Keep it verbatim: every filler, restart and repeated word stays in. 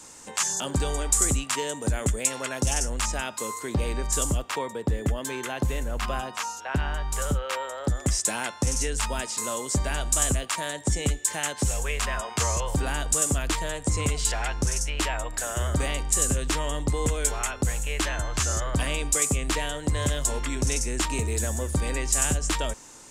I'm doing pretty good, but I ran when I got on top of creative to my core, but they want me locked in a box. Locked up. Stop and just watch low. Stop by the content cops. Slow it down, bro. Flop with my content. Shock with the outcome. Back to the drawing board. Why bring it down some? I ain't breaking down none. Hope you niggas get it. I'ma finish how I start.